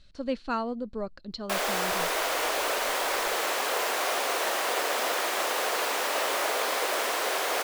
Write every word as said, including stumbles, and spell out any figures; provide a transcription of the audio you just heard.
So they followed the brook until they found her.